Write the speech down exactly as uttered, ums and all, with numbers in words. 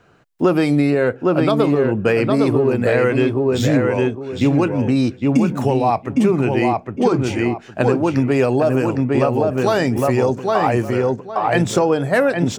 living near living another near little baby another who, little inherited, baby who inherited zero. You zero. wouldn't be you wouldn't equal be opportunity, equal opportunity, would you? And would it wouldn't you? be a level, it wouldn't be level, a level playing level field, playing field. And so inheritance